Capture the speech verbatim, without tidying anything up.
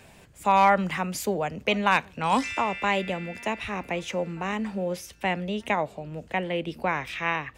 ฟาร์มทำสวนเป็นหลักเนาะต่อไปเดี๋ยวมุกจะพาไปชมบ้านโฮสต์แฟมิลี่เก่าของมุกกันเลยดีกว่าค่ะ